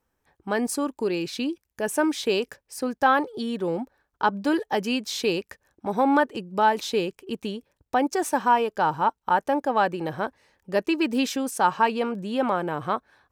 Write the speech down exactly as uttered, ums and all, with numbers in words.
मन्सूर् कुरेशी, कसम् शेख्, सुल्तान् E Rome, Abdul अज़ीज़ शेख्, मोहम्मद् इक्बाल् शेख् इति पञ्च सहायकाः आतङ्कवादिनः गतिविधिषु साहाय्यं दीयमानाः,